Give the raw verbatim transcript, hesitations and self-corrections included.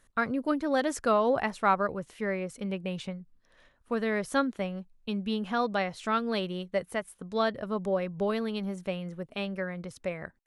"Aren't you going to let us go?" asked Robert with furious indignation. For there is something in being held by a strong lady that sets the blood of a boy boiling in his veins with anger and despair.